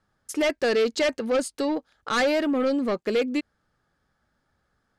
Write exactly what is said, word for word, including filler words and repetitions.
असले तरेचेत वस्तू आयेर म्हणून व्हंकलेक दितात.